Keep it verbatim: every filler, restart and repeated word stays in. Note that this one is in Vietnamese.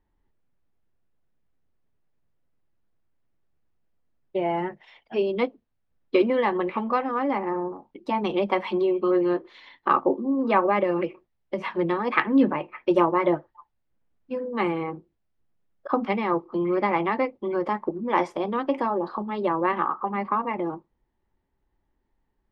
Dạ, thì nó kiểu như là mình không có nói là cha mẹ đây, tại vì nhiều người họ cũng giàu ba đời. Tại sao mình nói thẳng như vậy là giàu ba đời, nhưng mà không thể nào người ta lại nói cái người ta cũng lại sẽ nói cái câu là không ai giàu ba họ, không ai khó ba đời.